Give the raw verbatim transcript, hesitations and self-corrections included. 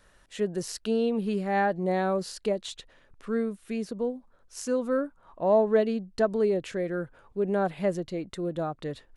Should the scheme he had now sketched prove feasible, Silver, already doubly a traitor, would not hesitate to adopt it.